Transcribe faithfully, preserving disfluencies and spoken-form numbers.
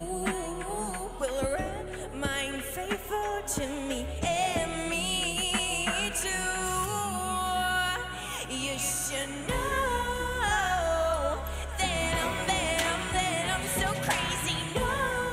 will remain faithful to me and me too. You should know that I'm, that I'm, that I'm so crazy. No.